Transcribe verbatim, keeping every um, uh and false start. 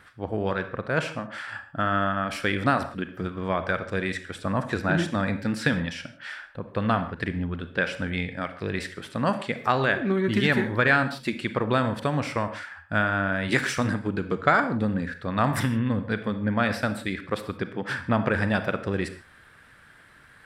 говорить про те, що, що і в нас будуть підбивати артилерійські установки значно mm-hmm. інтенсивніше. Тобто нам потрібні будуть теж нові артилерійські установки, але ну, є тільки... варіант, тільки проблеми в тому, що е, якщо не буде БК до них, то нам ну, типу, немає сенсу їх просто типу, нам приганяти артилерійські.